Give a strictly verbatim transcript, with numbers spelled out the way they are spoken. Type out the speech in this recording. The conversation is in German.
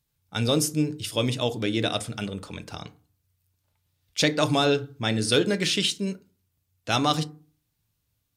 Ansonsten, ich freue mich auch über jede Art von anderen Kommentaren. Checkt auch mal meine Söldnergeschichten. Da mache ich